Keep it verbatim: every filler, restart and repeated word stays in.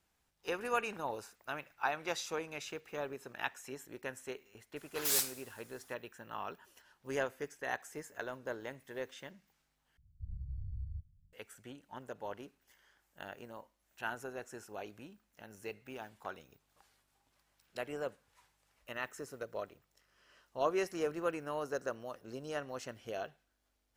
everybody knows, I mean I am just showing a shape here with some axis. We can say typically when we did hydrostatics and all, we have fixed the axis along the length direction x b on the body, uh, you know transverse axis y b and z b I am calling it. That is a, an axis of the body. Obviously everybody knows that the mo linear motion here